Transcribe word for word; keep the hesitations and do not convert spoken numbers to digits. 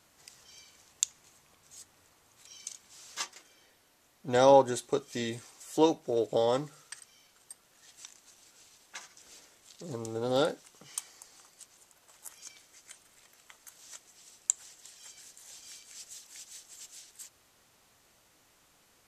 Now I'll just put the float bowl on and the nut.